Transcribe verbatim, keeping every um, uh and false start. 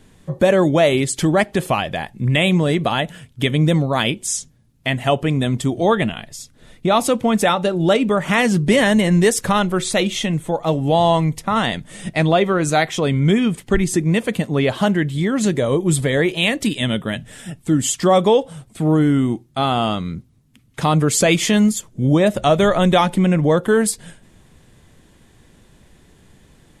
better ways to rectify that, namely by giving them rights and helping them to organize. He also points out that labor has been in this conversation for a long time, and labor has actually moved pretty significantly. A hundred years ago, it was very anti-immigrant. Through struggle, through um, conversations with other undocumented workers,